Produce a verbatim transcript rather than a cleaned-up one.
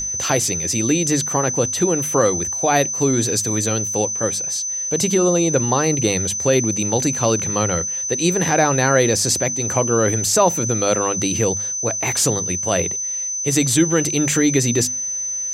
enticing as he leads his chronicler to and fro with quiet clues as to his own thought process, particularly the mind games played with the multicolored kimono that even had our narrator suspecting Kogoro himself of the murder on D-Hill were excellently played. His exuberant intrigue as he dis-